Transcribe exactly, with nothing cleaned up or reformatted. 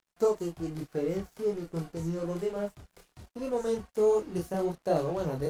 toque que diferencie el contenido de los demás, que de momento les ha gustado. Bueno, de,